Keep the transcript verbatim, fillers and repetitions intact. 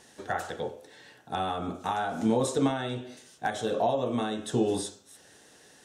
practical. Um, I, most of my, actually all of my tools